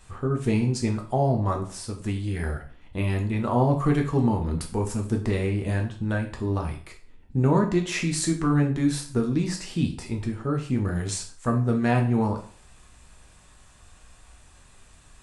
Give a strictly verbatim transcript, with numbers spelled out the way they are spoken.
her veins in all months of the year, and in all critical moments both of the day and night alike. Nor did she superinduce the least heat into her humors from the manual